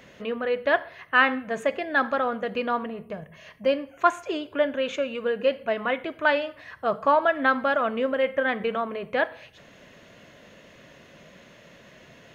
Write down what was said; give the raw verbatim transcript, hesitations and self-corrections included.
numerator and the second number on the denominator. Then first equivalent ratio you will get by multiplying a common number on numerator and denominator.